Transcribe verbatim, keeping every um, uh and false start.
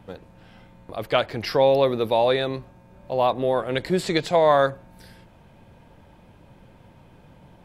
I've got control over the volume a lot more. An acoustic guitar,